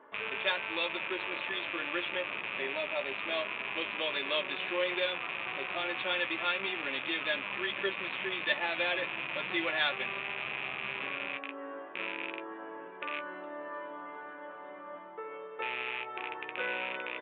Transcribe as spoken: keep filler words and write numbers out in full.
The cats love the Christmas trees for enrichment. They love how they smell. Most of all, they love destroying them. So Con and China behind me, we're going to give them three Christmas trees to have at it. Let's see what happens.